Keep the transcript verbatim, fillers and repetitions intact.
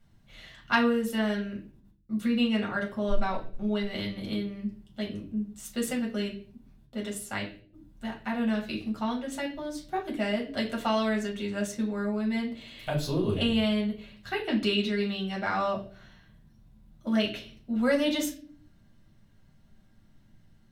I was um reading an article about women in like specifically the disciple. I don't know if you can call them disciples. Probably could. Like the followers of Jesus who were women. Absolutely. And kind of daydreaming about like were they just